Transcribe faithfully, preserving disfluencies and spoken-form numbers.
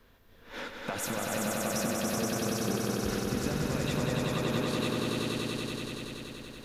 Das war eine Sache, die Sache war, ich war